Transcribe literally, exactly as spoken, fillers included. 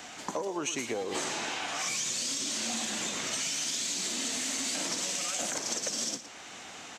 Over she goes.